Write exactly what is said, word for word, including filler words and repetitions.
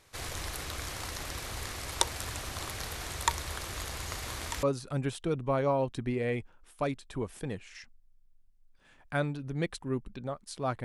Was understood by all to be a fight to a finish, and the mixed group did not slacken